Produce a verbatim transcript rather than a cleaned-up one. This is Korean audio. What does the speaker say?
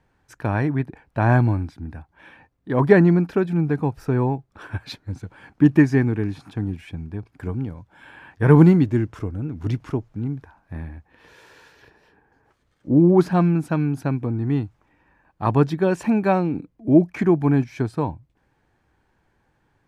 Sky with Diamonds입니다. 여기 아니면 틀어주는 데가 없어요 하시면서 비틀즈의 노래를 신청해 주셨는데요. 그럼요. 여러분이 믿을 프로는 우리 프로뿐입니다. 예. 오삼삼삼 번님이 아버지가 생강 오 킬로그램 보내주셔서